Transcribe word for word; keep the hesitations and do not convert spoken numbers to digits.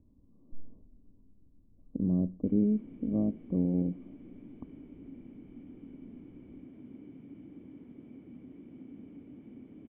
Смотри сватов.